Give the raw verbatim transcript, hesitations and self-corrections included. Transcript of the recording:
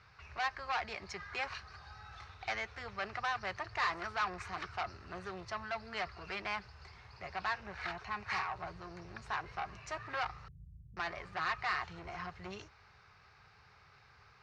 Bác cứ gọi điện trực tiếp. Em sẽ tư vấn các bác về tất cả những dòng sản phẩm mà dùng trong nông nghiệp của bên em, để các bác được tham khảo và dùng những sản phẩm chất lượng mà lại giá cả thì lại hợp lý.